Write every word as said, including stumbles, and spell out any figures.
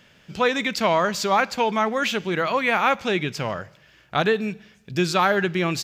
play the guitar, so I told my worship leader, oh yeah, I play guitar. I didn't desire to be on